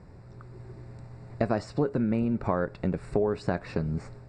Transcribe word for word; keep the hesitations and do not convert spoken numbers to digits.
If I split the main part into four sections,